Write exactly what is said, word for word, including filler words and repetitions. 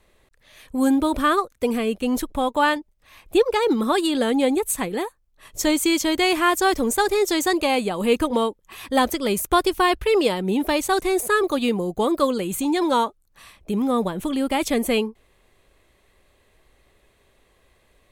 緩步跑定係競速破關？點解唔可以兩樣一齊呢？隨時隨地下載同收聽最新嘅遊戲曲目，立即嚟 Spotify Premier 免費收聽三個月無廣告離線音樂。點按環覆了解詳情。